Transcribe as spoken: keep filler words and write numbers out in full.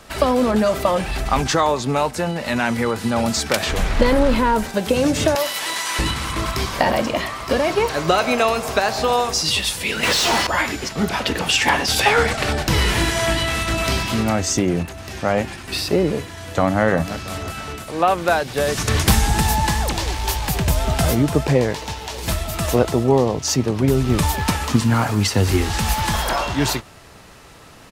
Phone or no phone? I'm Charles Melton, and I'm here with no one special. Then we have the game show. Bad idea. Good idea? I love you, no one special. This is just feeling so right. We're about to go stratospheric. You know I see you, right? You see me. Don't hurt her. I love that, Jake. Are you prepared to let the world see the real you? He's not who he says he is. You're